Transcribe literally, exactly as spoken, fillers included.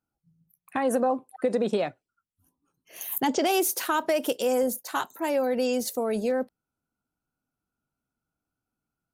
Hi, Isabel. Good to be here. Now, today's topic is top priorities for Europe.